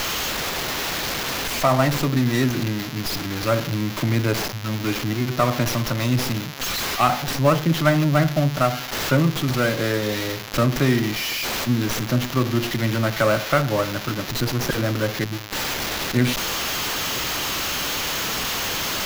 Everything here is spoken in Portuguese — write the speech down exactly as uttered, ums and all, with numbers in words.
Falar em sobremesa, em, em sobremesa, olha, em comidas dos anos dois mil, eu tava pensando também, assim, a, lógico que a gente vai, não vai encontrar tantos, é, é, tantos, assim, tantos produtos que vendiam naquela época agora, né? Por exemplo, não sei se você lembra daquele... Eu,